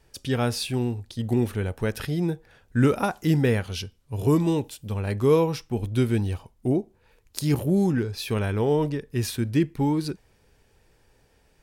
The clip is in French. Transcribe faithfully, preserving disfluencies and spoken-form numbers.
Inspiration qui gonfle la poitrine, le A émerge, remonte dans la gorge pour devenir O, qui roule sur la langue et se dépose